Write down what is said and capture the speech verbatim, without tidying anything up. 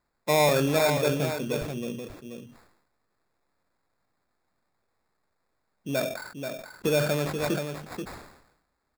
اه اللاعب ده كان في الارسنال. لا لا كده خمس ست